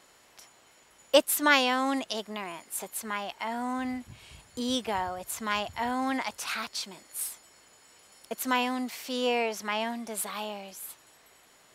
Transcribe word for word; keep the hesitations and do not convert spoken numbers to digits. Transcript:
It's my own ignorance, it's my own ego, it's my own attachments, it's my own fears, my own desires.